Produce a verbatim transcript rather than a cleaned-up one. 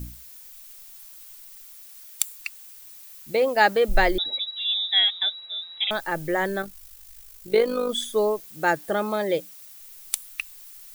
Benga be bali ablana. Benu so batraman le.